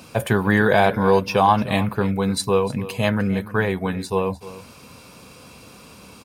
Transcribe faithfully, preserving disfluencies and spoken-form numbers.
after Rear Admiral John Ancrum Winslow and Cameron McRae Winslow.